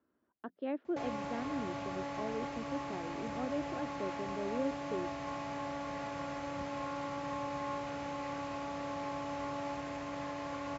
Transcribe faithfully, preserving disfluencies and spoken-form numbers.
A careful examination is always necessary in order to ascertain the real state.